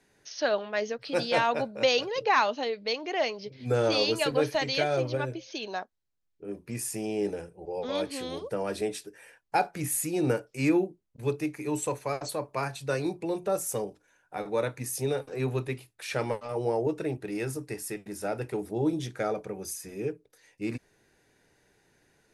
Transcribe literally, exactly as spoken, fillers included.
São, mas eu queria algo bem legal, sabe? Bem grande. Não, Sim, você eu vai gostaria ficar, sim de uma vai- piscina. Piscina, ótimo. Uhum. Então a gente, a piscina eu vou ter que, eu só faço a parte da implantação. Agora a piscina eu vou ter que chamar uma outra empresa terceirizada que eu vou indicá-la para você.